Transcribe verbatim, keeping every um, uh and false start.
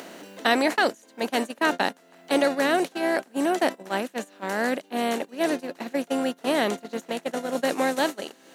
I'm your host, Mackenzie Kappa, and around here, we know that life is hard, and we got to do everything we can to just make it a little bit more lovely.